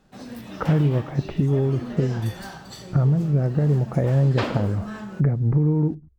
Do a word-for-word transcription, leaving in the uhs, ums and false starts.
Kali wakati w'olusozi, amazzi agali mu kayanja kano ga bbululu.